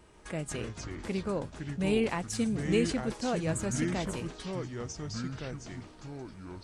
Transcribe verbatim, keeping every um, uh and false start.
까지. 그리고 매일 아침 네 시부터 여섯 시까지.